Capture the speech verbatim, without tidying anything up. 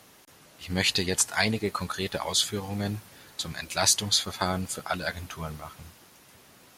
Ich möchte jetzt einige konkrete Ausführungen zum Entlastungsverfahren für alle Agenturen machen.